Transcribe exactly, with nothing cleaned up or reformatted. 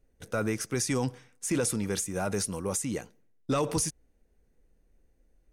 libertad de expresión si las universidades no lo hacían. La oposición